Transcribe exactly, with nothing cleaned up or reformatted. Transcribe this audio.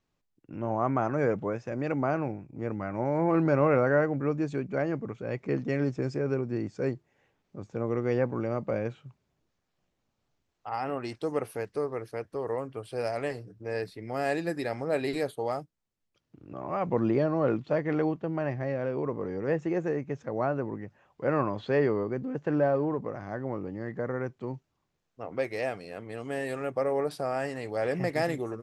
No, a mano, y puede ser mi hermano. Mi hermano, el menor, él acaba de cumplir los dieciocho años, pero sabes que él tiene licencia desde los dieciséis. Entonces no creo que haya problema para eso. Ah, no, listo, perfecto, perfecto, bro. Entonces, dale, le decimos a él y le tiramos la liga, eso va. No, ah, por liga no, él sabe que él le gusta manejar y darle duro, pero yo le voy a decir que se, que se aguante, porque, bueno, no sé, yo veo que tú este le da duro, pero ajá, como el dueño del carro eres tú. No, hombre, que a mí, a mí no me, yo no le paro bola a esa vaina. Igual es mecánico, lo